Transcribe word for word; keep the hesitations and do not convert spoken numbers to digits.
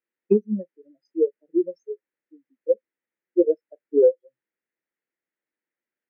És una afirmació que arriba a ser, fins i tot, irrespectuosa.